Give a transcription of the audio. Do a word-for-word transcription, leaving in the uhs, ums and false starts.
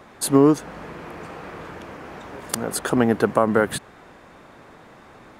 Smooth. That's coming into Bamberg.